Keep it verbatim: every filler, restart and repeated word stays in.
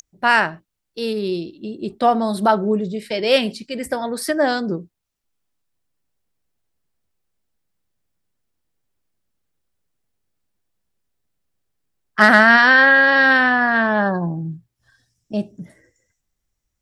pá, e, e, e tomam uns bagulhos diferentes que eles estão alucinando. Ah!